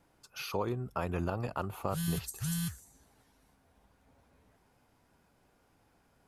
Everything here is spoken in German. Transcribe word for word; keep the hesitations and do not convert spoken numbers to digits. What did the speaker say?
Scheuen eine lange Anfahrt nicht.